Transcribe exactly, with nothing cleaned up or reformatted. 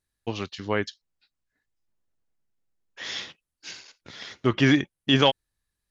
Bourges, tu vois, et tout. Donc, ils, ils ont